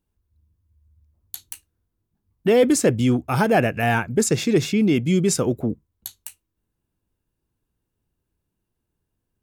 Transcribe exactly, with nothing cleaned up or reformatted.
Ɗaya bisa biyu a haɗa da ɗaya bisa shida shi ne biyu bisa uku.